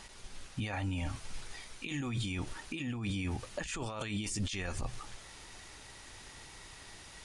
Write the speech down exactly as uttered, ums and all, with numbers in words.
Yeɛni: Illu-iw, Illu-iw, acuɣer i yi-teǧǧiḍ?